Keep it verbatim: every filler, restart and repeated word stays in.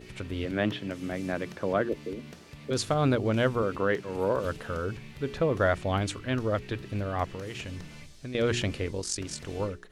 After the invention of magnetic telegraphy, it was found that whenever a great aurora occurred, the telegraph lines were interrupted in their operation, and the ocean cables ceased to work.